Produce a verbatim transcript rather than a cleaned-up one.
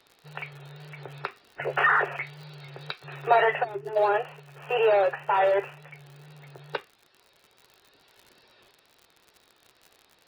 Motor twelve oh one, C D O expired.